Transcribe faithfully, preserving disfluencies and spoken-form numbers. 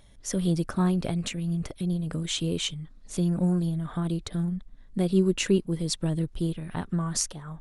so he declined entering into any negotiation, saying only in a haughty tone that he would treat with his brother Peter at Moscow.